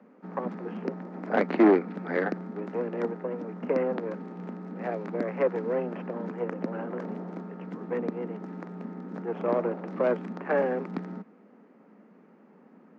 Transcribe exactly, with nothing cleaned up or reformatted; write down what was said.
Thank you, Mayor. We're doing everything we can. We're, we have a very heavy rainstorm here in Atlanta, and it's preventing any disorder at the present time.